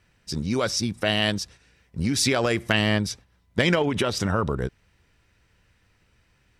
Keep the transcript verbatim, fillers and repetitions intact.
and U S C fans and U C L A fans, they know who Justin Herbert is.